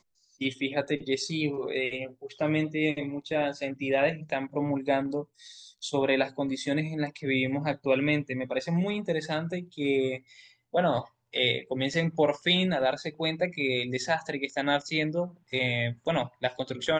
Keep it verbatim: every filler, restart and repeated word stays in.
Y fíjate que sí, eh, justamente muchas entidades están promulgando sobre las condiciones en las que vivimos actualmente. Me parece muy interesante que, bueno, eh, comiencen por fin a darse cuenta que el desastre que están haciendo, eh, bueno, las construcciones